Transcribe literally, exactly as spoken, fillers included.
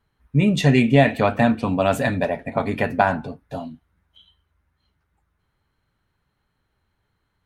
Nincs elég gyertya a templomban az embereknek, akiket bántottam.